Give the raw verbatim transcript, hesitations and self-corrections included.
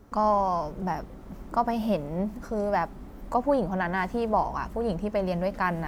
ก็แบบก็ไปเห็นคือแบบก็ผู้หญิงคนนั้นนะที่บอกอ่ะผู้หญิงที่ไปเรียนด้วยกัน